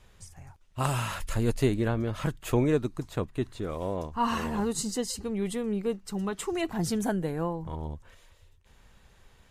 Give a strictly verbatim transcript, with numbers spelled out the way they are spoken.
아, 다이어트 얘기를 하면 하루 종일해도 끝이 없겠죠. 아, 어. 나도 진짜 지금 요즘 이거 정말 초미의 관심사인데요. 어.